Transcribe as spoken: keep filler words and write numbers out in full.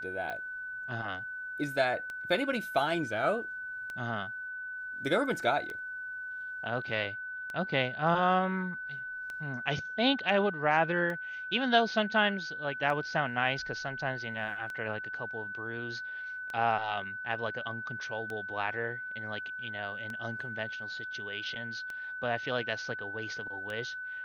to that. Uh-huh. Is that if anybody finds out, uh-huh, the government's got you. Okay. Okay. Um, I think I would rather, even though sometimes like that would sound nice, because sometimes, you know, after like a couple of brews, um, I have like an uncontrollable bladder in like, you know, in unconventional situations. But I feel like that's like a waste of a wish.